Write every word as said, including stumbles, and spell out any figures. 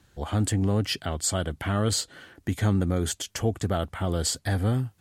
or hunting lodge outside of Paris become the most talked about palace ever?